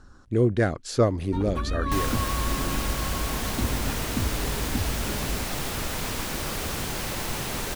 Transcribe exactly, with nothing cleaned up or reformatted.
No doubt some he loves are here.